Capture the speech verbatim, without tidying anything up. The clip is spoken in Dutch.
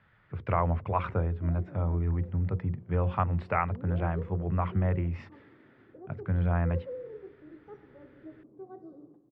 of trauma of klachten, weet je, maar net uh, hoe, hoe je het noemt, dat die wil gaan ontstaan. Dat kunnen zijn bijvoorbeeld nachtmerries. Het kunnen zijn dat je